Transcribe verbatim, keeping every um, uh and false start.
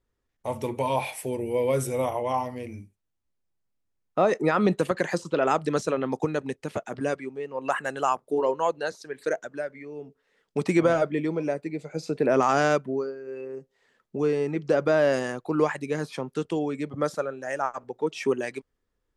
افضل بقى احفر وازرع واعمل. اه يا عم، انت فاكر حصه الالعاب دي مثلا لما كنا بنتفق قبلها بيومين والله احنا هنلعب كوره، ونقعد نقسم الفرق قبلها بيوم، وتيجي بقى اه. قبل اليوم اللي هتيجي في حصه الالعاب و... ونبدا بقى كل واحد يجهز شنطته ويجيب مثلا اللي هيلعب بكوتش واللي هيجيب